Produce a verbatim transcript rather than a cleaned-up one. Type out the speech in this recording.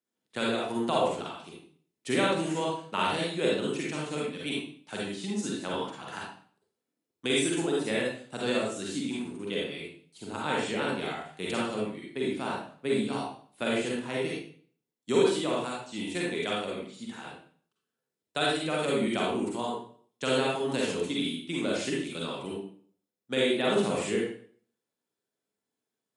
张亚峰到处打听，只要听说哪家医院能治张小雨的病，他就亲自前往查看。每次出门前，他都要仔细叮嘱朱建伟，请他按时按点给张小雨备饭、喂药、翻身拍背，尤其要他谨慎给张小雨吸痰。担心张小雨长褥疮，张家峰在手机里定了十几个闹钟，每两小时